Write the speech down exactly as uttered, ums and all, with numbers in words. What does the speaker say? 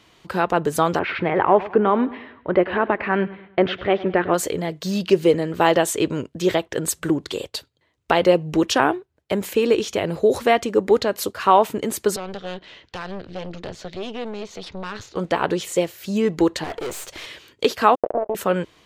Körper besonders schnell aufgenommen und der Körper kann entsprechend daraus Energie gewinnen, weil das eben direkt ins Blut geht. Bei der Butter empfehle ich dir, eine hochwertige Butter zu kaufen, insbesondere dann, wenn du das regelmäßig machst und dadurch sehr viel Butter isst. Ich kaufe von